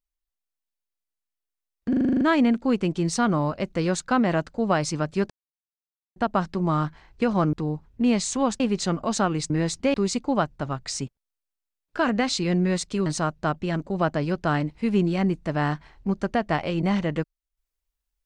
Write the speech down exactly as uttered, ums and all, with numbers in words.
Nainen kuitenkin sanoo, että jos kamerat kuvaisivat jotain tapahtumaa, johon tuu, mies suostuu Davidson osallistuu myös deituisi kuvattavaksi. Kardashian myös kiusan saattaa pian kuvata jotain hyvin jännittävää, mutta tätä ei nähdä